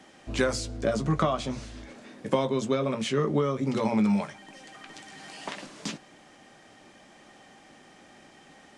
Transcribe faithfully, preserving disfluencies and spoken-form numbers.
Just as a precaution. If all goes well, and I'm sure it will, he can go home in the morning.